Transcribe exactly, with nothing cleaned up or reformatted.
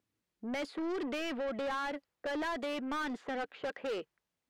मैसूर दे वोडेयार कला दे म्हान संरक्षक हे।